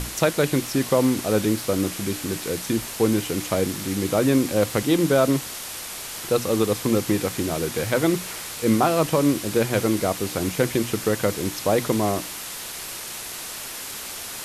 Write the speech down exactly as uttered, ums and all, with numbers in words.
zeitgleich ins Ziel kommen, allerdings dann natürlich mit äh, zielfreundlich entscheidend die Medaillen äh, vergeben werden. Das ist also das hundert Meter Finale der Herren. Im Marathon der Herren gab es einen Championship Record in zwei Komma